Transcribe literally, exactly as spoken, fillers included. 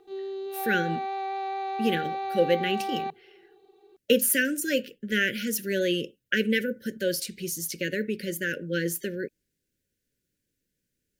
from, you know, COVID nineteen. It sounds like that has really, I've never put those two pieces together because that was the